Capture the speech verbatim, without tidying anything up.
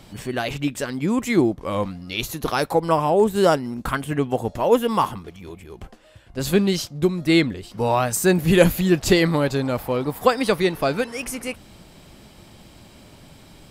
Vielleicht liegt's an YouTube. Ähm, nächste drei kommen nach Hause, dann kannst du eine Woche Pause machen mit YouTube. Das finde ich dumm dämlich. Boah, es sind wieder viele Themen heute in der Folge. Freut mich auf jeden Fall. Wird ein X X X...